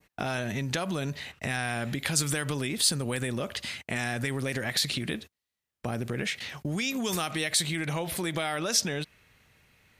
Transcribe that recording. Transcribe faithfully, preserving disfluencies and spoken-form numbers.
uh, in Dublin uh, because of their beliefs and the way they looked. Uh, they were later executed by the British. We will not be executed, hopefully, by our listeners.